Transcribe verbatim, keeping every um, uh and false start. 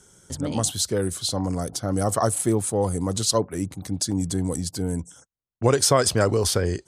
That me. must be scary for someone like Tammy. I, I feel for him. I just hope that he can continue doing what he's doing. What excites me, I will say,